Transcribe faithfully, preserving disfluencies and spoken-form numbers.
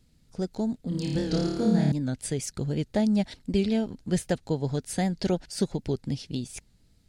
Кликом у виконанні нацистського вітання біля виставкового центру сухопутних військ.